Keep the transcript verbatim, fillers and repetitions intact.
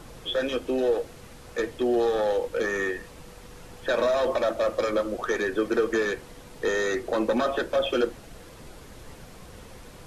dos años estuvo estuvo eh, cerrado para, para para las mujeres. Yo creo que eh, cuanto más espacio le